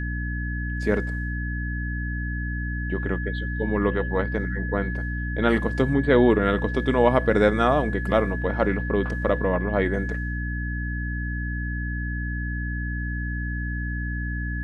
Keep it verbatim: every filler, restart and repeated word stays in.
¿cierto? Yo creo que eso es como lo que puedes tener en cuenta. En el costo es muy seguro, en el costo tú no vas a perder nada, aunque claro, no puedes abrir los productos para probarlos ahí dentro.